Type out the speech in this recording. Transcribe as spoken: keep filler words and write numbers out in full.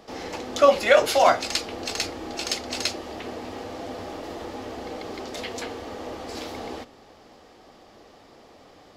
Komt hij ook voor.